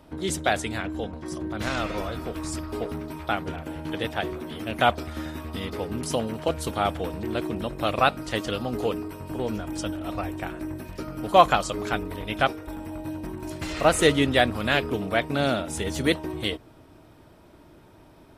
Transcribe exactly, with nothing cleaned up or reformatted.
ยี่สิบแปดสิงหาคมสองพันห้าร้อยหกสิบหกตามเวลาในประเทศไทยวันนี้นะครับนี่ผมทรงพจน์สุภาผลและคุณนพรัตน์ชัยเฉลิมมงคลร่วมนำเสนอรายการหัวข้อข่าวสำคัญอย่างนี้ครับรัสเซียยืนยันหัวหน้ากลุ่มแวกเนอร์เสียชีวิตเหตุ